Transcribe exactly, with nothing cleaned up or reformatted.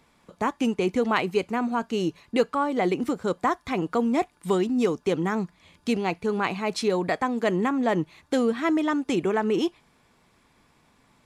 Hợp tác kinh tế thương mại Việt Nam-Hoa Kỳ được coi là lĩnh vực hợp tác thành công nhất với nhiều tiềm năng. Kim ngạch thương mại hai chiều đã tăng gần năm lần từ hai mươi lăm tỷ đô la Mỹ